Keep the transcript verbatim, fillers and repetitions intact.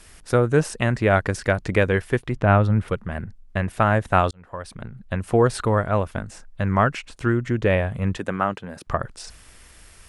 So this Antiochus got together fifty thousand footmen, and five thousand horsemen, and fourscore elephants, and marched through Judea into the mountainous parts.